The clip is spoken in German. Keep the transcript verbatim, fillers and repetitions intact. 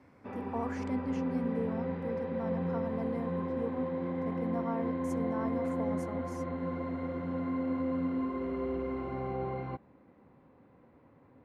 Die Aufständischen in León bildeten eine parallele Regierung der General Zelaya Forzas.